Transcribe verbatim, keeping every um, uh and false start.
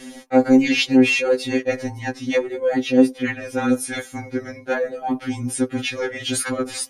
В конечном счете, это неотъемлемая часть реализации фундаментального принципа человеческого достоинства.